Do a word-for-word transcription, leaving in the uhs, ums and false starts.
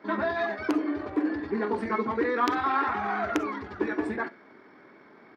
Minha torcida do Palmeiras. Minha torcida.